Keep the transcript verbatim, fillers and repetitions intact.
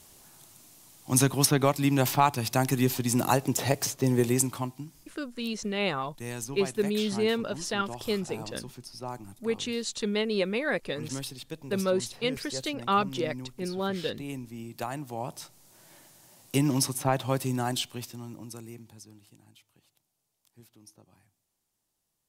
Unser großer Gott, liebender Vater, ich danke dir für diesen alten Text, den wir lesen konnten. Of these now so is the Museum of South doch, Kensington, so sagen hat, which is to many Americans bitten, the most interesting object in London. Wie dein Wort in unsere Zeit heute hineinspricht und in unser Leben persönlich hineinspricht. Hilf uns dabei.